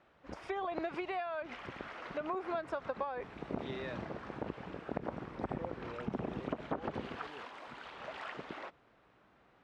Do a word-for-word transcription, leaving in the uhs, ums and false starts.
Feel in the video the movements of the boat. Yeah.